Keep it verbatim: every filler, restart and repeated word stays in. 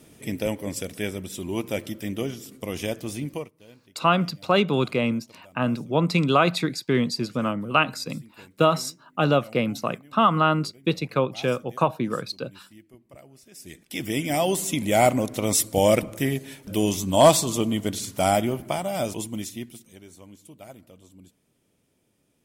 Então, com certeza absoluta, aqui tem dois projetos importantes. Time to play board games and wanting lighter experiences when I'm relaxing. Thus, I love games like Palmland, Viticulture or Coffee Roaster. Que vem auxiliar no transporte dos nossos universitários para os municípios. Eles vão estudar, então, dos municípios.